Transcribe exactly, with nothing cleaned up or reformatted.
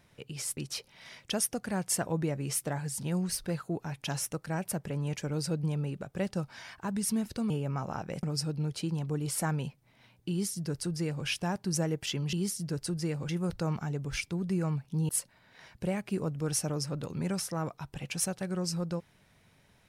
istiť. Častokrát sa objaví strach z neúspechu a častokrát sa pre niečo rozhodneme iba preto, aby sme v tom nie je malá vec. Rozhodnutí neboli sami. Ísť do cudzieho štátu za lepším, ísť do cudzieho životom alebo štúdiom, nic. Pre aký odbor sa rozhodol Miroslav a prečo sa tak rozhodol?